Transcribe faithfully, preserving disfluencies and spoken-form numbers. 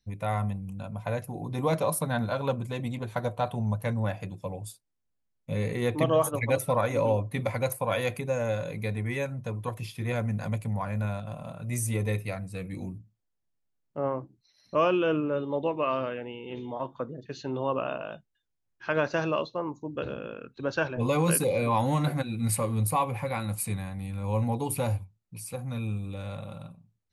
بتاع من محلات، ودلوقتي اصلا يعني الاغلب بتلاقي بيجيب الحاجه بتاعته من مكان واحد وخلاص. آه، هي بتبقى مرة بس واحدة حاجات وخلاص. فرعيه، اه مم. بتبقى حاجات فرعيه كده جانبيا، انت بتروح تشتريها من اماكن معينه، آه، دي الزيادات يعني زي ما بيقولوا. اه هو ال- ال- الموضوع بقى يعني معقد، يعني تحس ان هو بقى حاجة سهلة اصلا، المفروض بقى تبقى سهلة، يعني والله بص، بقت آه، عموما احنا اللي نص- بنصعب الحاجه على نفسنا، يعني هو الموضوع سهل بس احنا